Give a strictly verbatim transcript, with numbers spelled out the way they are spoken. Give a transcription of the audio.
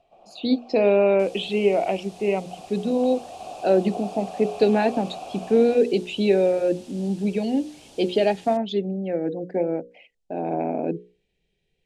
Ensuite, euh, j'ai ajouté un petit peu d'eau, euh, du concentré de tomate, un tout petit peu, et puis euh, mon bouillon. Et puis à la fin, j'ai mis euh, donc euh, euh,